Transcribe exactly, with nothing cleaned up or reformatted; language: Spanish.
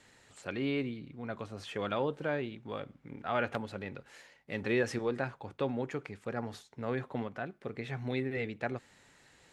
salir y una cosa se llevó a la otra y bueno, ahora estamos saliendo. Entre idas y vueltas costó mucho que fuéramos novios como tal, porque ella es muy de evitar los